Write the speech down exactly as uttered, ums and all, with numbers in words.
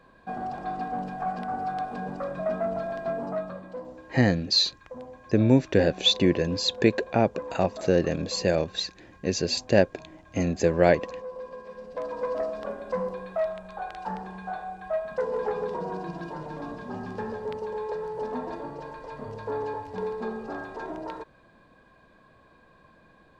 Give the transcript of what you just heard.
Hence, the move to have students pick up after themselves is a step in the right